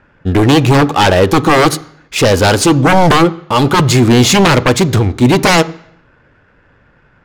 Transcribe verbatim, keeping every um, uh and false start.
अंडणी घेवंक आडायतकच शेजारचे गुंड आमकां जिवेशी मारपाची धमकी दितात.